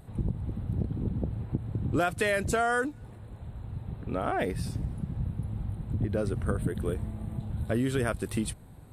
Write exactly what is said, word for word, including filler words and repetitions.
Left-hand turn. Nice. He does it perfectly. I usually have to teach